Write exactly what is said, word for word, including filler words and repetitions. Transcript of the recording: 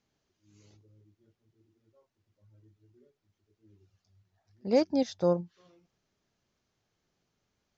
летний шторм